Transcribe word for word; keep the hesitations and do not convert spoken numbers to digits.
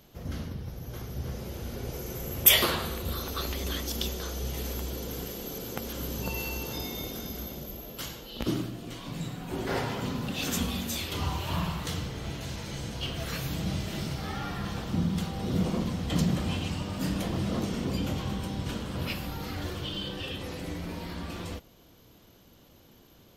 앞에다 지킨다. 해지 해지.